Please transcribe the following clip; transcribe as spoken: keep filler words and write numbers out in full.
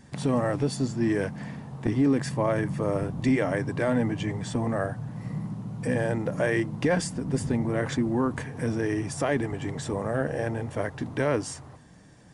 Sonar. This is the uh, the Helix five uh, D I, the down imaging sonar, and I guessed that this thing would actually work as a side imaging sonar, and in fact it does.